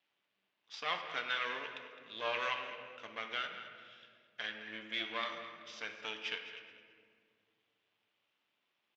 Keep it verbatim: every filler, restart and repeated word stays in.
South Canal Road, Lorong Kembangan, and Rivervale Centre Church.